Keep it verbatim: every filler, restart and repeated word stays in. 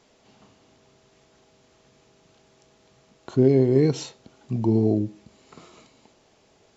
кс гоу